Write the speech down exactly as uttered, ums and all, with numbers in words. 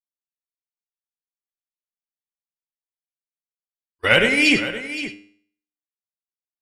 Ready? Ready?